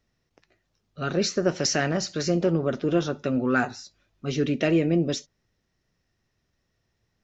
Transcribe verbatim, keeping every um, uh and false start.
La resta de façanes presenten obertures rectangulars, majoritàriament bastides.